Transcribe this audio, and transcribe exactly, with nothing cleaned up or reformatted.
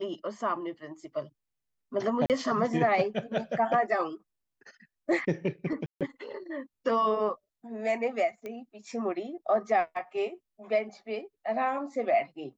गई और सामने प्रिंसिपल, मतलब मुझे समझ ना आए कि मैं कहाँ जाऊं। तो मैंने वैसे ही पीछे मुड़ी और जाके बेंच पे आराम से बैठ गई।